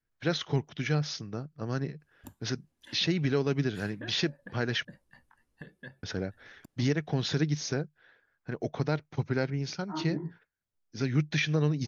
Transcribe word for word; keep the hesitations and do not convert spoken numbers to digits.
Biraz korkutucu aslında ama hani mesela şey bile olabilir. Hani bir şey paylaş mesela bir yere konsere gitse hani o kadar popüler bir insan ki mesela yurt dışından onu